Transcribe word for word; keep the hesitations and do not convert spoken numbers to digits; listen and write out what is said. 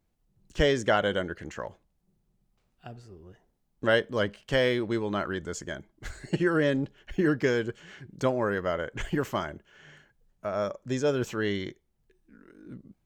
Kay's got it under control. Absolutely. Right? Like, Kay, we will not read this again. You're in. You're good. Don't worry about it. You're fine. Uh, these other three,